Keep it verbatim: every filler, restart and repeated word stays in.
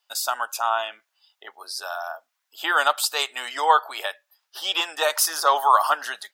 the summertime. It was uh, here in upstate New York. We had heat indexes over one hundred degrees.